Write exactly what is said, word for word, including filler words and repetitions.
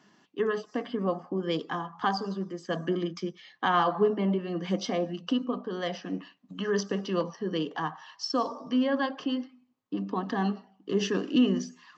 irrespective of who they are, persons with disability, uh, women living with H I V, key population, irrespective of who they are. So the other key important issue is